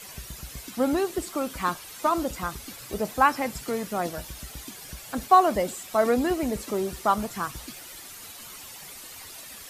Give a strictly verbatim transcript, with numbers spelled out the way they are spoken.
Remove the screw cap from the tap with a flathead screwdriver and follow this by removing the screw from the tap.